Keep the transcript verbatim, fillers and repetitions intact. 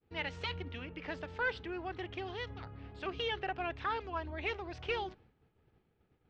Had a second Dewey because the first Dewey wanted to kill Hitler. So he ended up on a timeline where Hitler was killed